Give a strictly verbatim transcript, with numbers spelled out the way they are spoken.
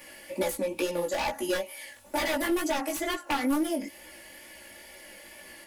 Fitness maintain हो जाती है। पर अगर मैं जाके सिर्फ पानी में